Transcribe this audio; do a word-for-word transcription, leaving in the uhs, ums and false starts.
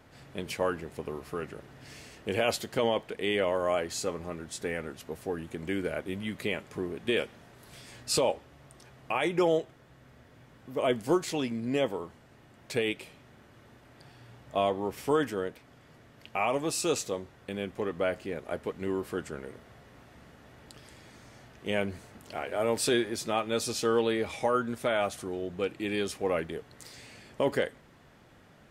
and charging for the refrigerant. It has to come up to A R I seven hundred standards before you can do that, and you can't prove it did. So, I don't, I virtually never take a refrigerant out of a system and then put it back in. I put new refrigerant in it. And I, I don't say it's not necessarily a hard and fast rule, but it is what I do. Okay.